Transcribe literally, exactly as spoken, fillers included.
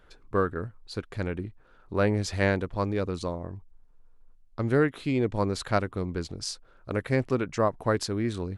Burger, said Kennedy, laying his hand upon the other's arm. I'm very keen upon this catacomb business, and I can't let it drop quite so easily.